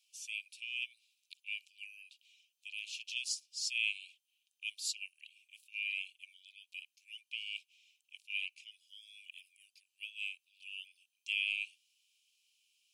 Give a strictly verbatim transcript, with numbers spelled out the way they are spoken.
At the same time, I've learned that I should just say, I'm sorry. If I am a little bit grumpy, if I come home and work a really long day,